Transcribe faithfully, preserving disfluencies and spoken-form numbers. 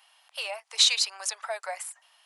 Here, the shooting was in progress.